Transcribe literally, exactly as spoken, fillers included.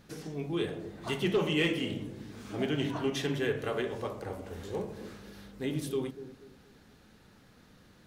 Funguje. Děti to vědí a my do nich tlučem, že je pravý opak pravdy. Jo? Nejvíc to uvidí.